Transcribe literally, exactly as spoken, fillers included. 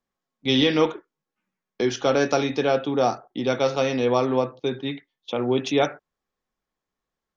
Gehienok euskara eta literatura irakasgaien ebaluatzetik salbuetsiak